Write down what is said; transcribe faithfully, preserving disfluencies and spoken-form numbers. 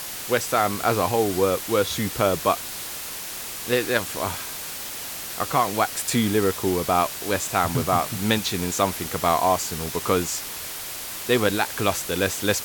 West Ham as a whole were, were superb, but they, they, uh, I can't wax too lyrical about West Ham without mentioning something about Arsenal, because they were lacklustre. Let's let's